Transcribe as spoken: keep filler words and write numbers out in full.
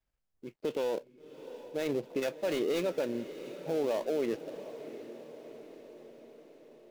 行くことないんですけど、やっぱり映画館に行く方が多いですか？